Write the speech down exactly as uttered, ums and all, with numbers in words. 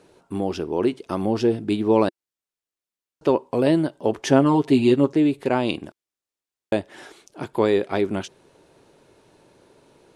môže voliť a môže byť volený. To len občanov tých jednotlivých krajín. Ako je aj v našej